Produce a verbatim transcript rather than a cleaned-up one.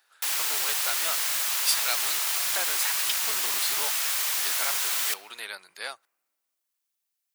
성공을 했다면 이 사람은 또 다른 사기꾼 노릇으로 이제 사람들 위에 오르내렸는데요.